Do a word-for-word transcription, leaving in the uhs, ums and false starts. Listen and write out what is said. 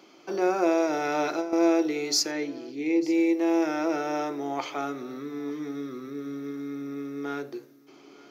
على آل سيدنا محمد.